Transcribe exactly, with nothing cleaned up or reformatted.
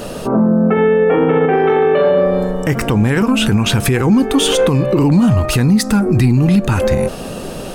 Εκ το μέρους ενός αφιερώματος στον Ρουμάνο πιανίστα Ντίνου Λιπάτη.